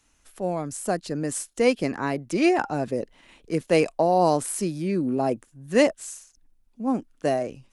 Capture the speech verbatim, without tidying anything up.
form such a mistaken idea of it if they all see you like this, won't they?